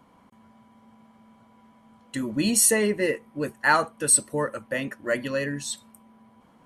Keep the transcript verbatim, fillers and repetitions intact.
Do we save it without the support of bank regulators?